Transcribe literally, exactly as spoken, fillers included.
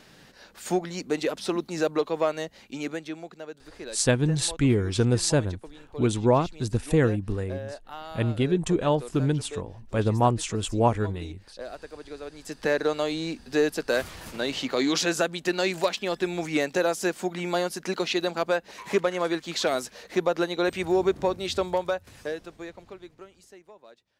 Fugli będzie absolutnie zablokowany i nie będzie mógł nawet wychylać. Seven spears in the seventh was wrought as the fairy blades and given to Elf the minstrel by the monstrous water maids. Atakować go zawodnicy Terro, no i C T, no i Hiko już zabity, no i właśnie o tym mówiłem. Teraz Fugli mający tylko siedem H P chyba nie ma wielkich szans. Chyba dla niego lepiej byłoby podnieść tą bombę, to jakąkolwiek broń i sejwować.